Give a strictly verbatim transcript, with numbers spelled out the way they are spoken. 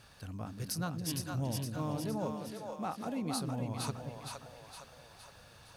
ってのはまあ別なんですけども、でもまあある意味その